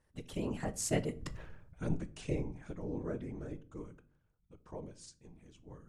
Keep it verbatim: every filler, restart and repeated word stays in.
The king had said it, and the king had already made good the promise in his word.